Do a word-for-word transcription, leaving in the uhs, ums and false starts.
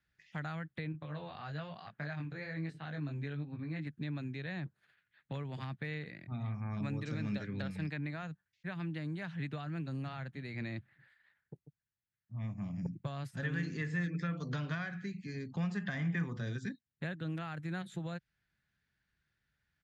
फटाफट ट्रेन पकड़ो, आ जाओ। आ- पहले हम क्या करेंगे, सारे मंदिरों में घूमेंगे जितने मंदिर हैं, और वहां पे हाँ हाँ, बहुत मंदिरों सारे में द- मंदिर घूमेंगे। दर्शन करने के बाद फिर हम जाएंगे हरिद्वार में गंगा आरती देखने। हाँ हाँ हाँ। बस अरे भाई, गंग... ऐसे मतलब गंगा आरती के- कौन से टाइम पे होता है वैसे? यार गंगा आरती ना सुबह